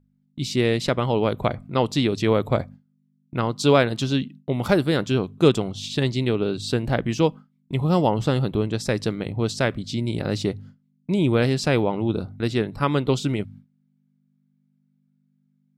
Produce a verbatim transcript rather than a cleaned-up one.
一些下班后的外快，那我自己有接外快，然后之外呢，就是我们开始分享，就是有各种现金流的生态，比如说你会看网络上有很多人在晒正美或者晒比基尼啊那些，你以为那些晒网络的那些人，他们都是免